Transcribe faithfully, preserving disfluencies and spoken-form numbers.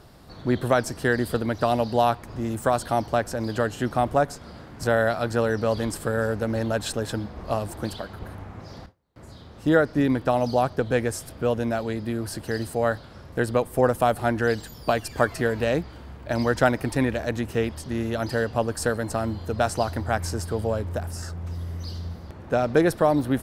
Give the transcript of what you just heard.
We provide security for the McDonald Block, the Frost Complex, and the George Drew Complex. These are auxiliary buildings for the main legislation of Queen's Park. Here at the McDonald Block, the biggest building that we do security for, there's about four to five hundred bikes parked here a day, and we're trying to continue to educate the Ontario public servants on the best locking practices to avoid thefts. The biggest problems we've